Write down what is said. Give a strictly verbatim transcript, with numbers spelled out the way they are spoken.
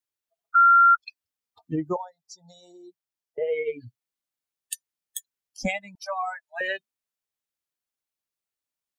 You're going to need a canning jar and lid.